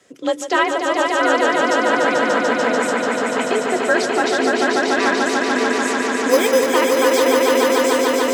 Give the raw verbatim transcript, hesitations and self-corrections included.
Let's dive into it. I think the first question